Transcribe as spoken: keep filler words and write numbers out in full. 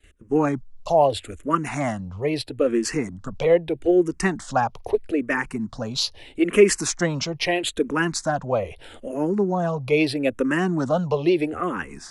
The boy paused with one hand raised above his head, prepared to pull the tent flap quickly back in place in case the stranger chanced to glance that way, all the while gazing at the man with unbelieving eyes.